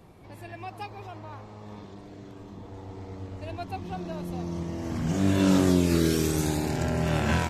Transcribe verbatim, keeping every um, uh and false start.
C'est le moteur que j'aime bien. C'est le moteur que j'aime bien, ça.